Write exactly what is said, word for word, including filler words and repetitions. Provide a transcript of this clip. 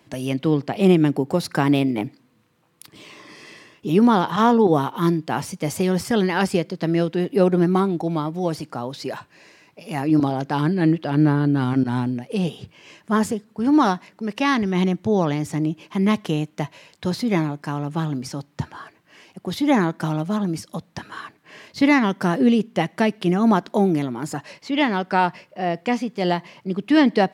tulta enemmän kuin koskaan ennen. Ja Jumala haluaa antaa sitä. Se ei ole sellainen asia, jota me joudumme mankumaan vuosikausia. Ja Jumalalta anna nyt, anna, anna, anna, anna. Ei. Vaan se, kun Jumala, kun me käännymme hänen puoleensa, niin hän näkee, että tuo sydän alkaa olla valmis ottamaan. Ja kun sydän alkaa olla valmis ottamaan, sydän alkaa ylittää kaikki ne omat ongelmansa. Sydän alkaa äh, käsitellä, niin kuin työntyä